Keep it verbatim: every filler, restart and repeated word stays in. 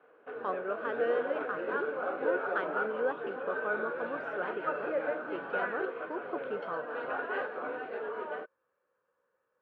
সংগ্ৰহালয়লৈ আহি মোৰ সানি উলিওৱা শিল্পকৰ্মসমূহ চোৱা দেখি তেতিয়া মই খুব সুখী হওঁ।